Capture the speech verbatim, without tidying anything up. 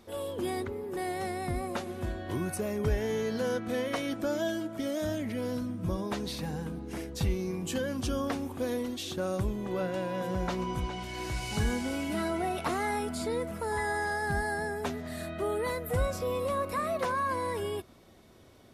不再为了陪伴别人梦想，青春终会烧完。我们要为爱痴狂，不让自己留太多遗憾。